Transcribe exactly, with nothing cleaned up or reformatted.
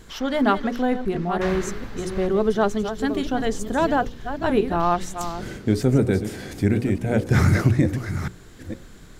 Šodien apmeklēju pirmo reizi. Iespēju robežās viņš centīšoties strādāt arī kā ārsts. Jūs saprotat, ķirurģija tā ir tāda lieta.